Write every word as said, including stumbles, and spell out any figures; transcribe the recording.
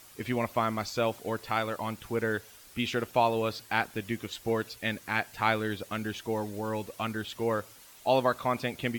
If you want to find myself or Tyler on Twitter, be sure to follow us at the Duke of Sports and at Tyler's underscore world underscore. All of our content can be